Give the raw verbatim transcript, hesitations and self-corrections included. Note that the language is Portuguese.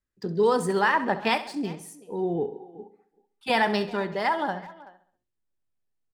Do doze lá, da Katniss? O que era mentor dela?